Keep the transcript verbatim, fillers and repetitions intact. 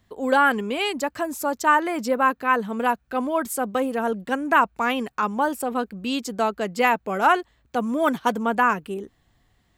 उड़ानमे जखन शौचालय जेबा काल हमरा कमोडसँ बहि रहल गन्दा पानि आ मलसभक बीच दऽ कऽ जाय पड़ल तँ मोन हदमदा गेल।